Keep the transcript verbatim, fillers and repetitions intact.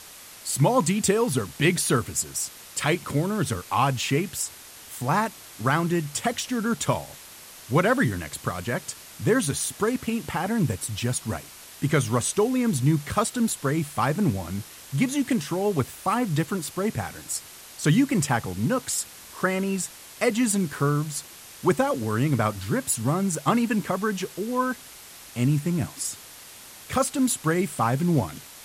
Small details are big surfaces. Tight corners are odd shapes. Flat, rounded, textured, or tall. Whatever your next project, there's a spray paint pattern that's just right. Because Rust-Oleum's new Custom Spray five in one gives you control with five different spray patterns. So you can tackle nooks, crannies, edges, and curves without worrying about drips, runs, uneven coverage, or anything else. Custom Spray five in one.